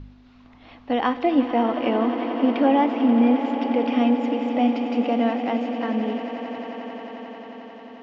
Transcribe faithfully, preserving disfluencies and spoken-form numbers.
But after he fell ill, he told us he missed the times we spent together as a family.